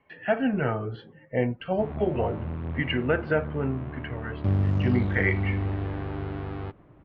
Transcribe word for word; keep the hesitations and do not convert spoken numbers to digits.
Heaven Knows and Tall For One feature Led Zeppelin guitarist Jimmy Page.